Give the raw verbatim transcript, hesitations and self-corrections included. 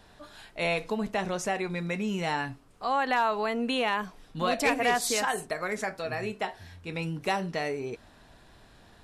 Eh, ¿Cómo estás, Rosario? Bienvenida. Hola, buen día. Bueno, Muchas gracias. Salta con esa tonadita que me encanta de...